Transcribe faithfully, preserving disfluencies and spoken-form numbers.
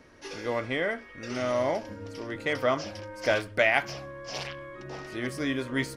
We go in here? No. That's where we came from. This guy's back. Seriously, you just respawn?